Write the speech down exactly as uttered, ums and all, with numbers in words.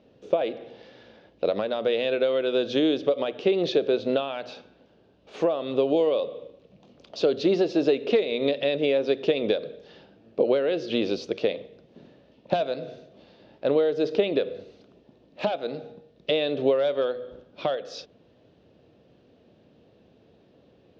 fight, that I might not be handed over to the Jews, but my kingship is not from the world. So Jesus is a king, and he has a kingdom. But where is Jesus the king? Heaven. And where is his kingdom? Heaven, and wherever hearts